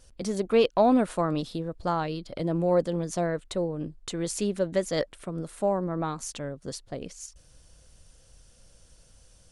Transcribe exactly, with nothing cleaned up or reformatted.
"It is a great honour for me," he replied, in a more than reserved tone, "to receive a visit from the former master of this place."